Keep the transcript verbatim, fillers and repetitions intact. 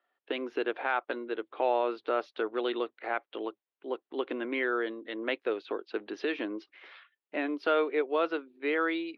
things that have happened that have caused us to really look, have to look, look, look in the mirror and, and make those sorts of decisions. And so it was a very